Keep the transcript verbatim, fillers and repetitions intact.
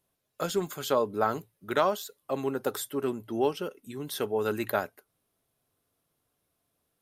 És un fesol blanc, gros, amb una textura untuosa i un sabor delicat.